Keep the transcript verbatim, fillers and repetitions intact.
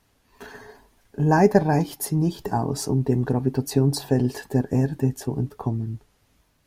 Leider reicht sie nicht aus, um dem Gravitationsfeld der Erde zu entkommen.